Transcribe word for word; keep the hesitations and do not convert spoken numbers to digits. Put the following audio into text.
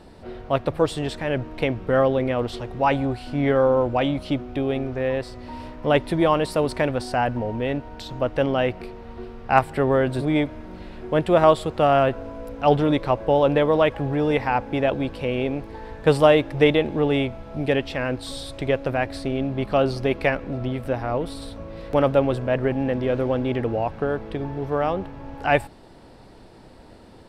Like the person just kind of came barreling out. It's like, why you here? Why you keep doing this? Like, to be honest, that was kind of a sad moment. But then like afterwards, we went to a house with a elderly couple, and they were like really happy that we came, because like they didn't really get a chance to get the vaccine because they can't leave the house. One of them was bedridden and the other one needed a walker to move around. I've